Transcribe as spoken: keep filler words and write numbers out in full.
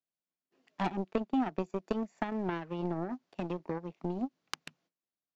I am thinking of visiting San Marino. Can you go with me?